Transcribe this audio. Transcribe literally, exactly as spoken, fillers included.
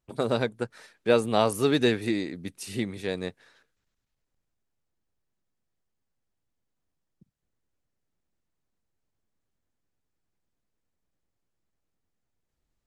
olarak da biraz nazlı bir de bir bitkiymiş hani.